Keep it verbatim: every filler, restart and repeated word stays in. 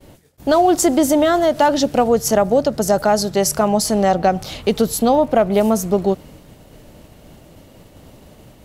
На улице Безымянной также проводится работа по заказу ТСК Мосэнерго. И тут снова проблема с благоустройством.